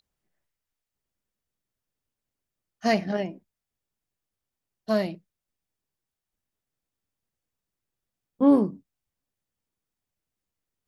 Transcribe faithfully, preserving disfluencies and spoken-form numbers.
はい、はい、はい。うん。